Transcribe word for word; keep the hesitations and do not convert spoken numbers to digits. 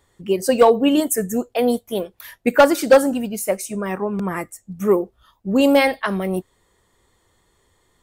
again. So you're willing to do anything, because if she doesn't give you the sex, you might run mad. Bro, women are manipulative.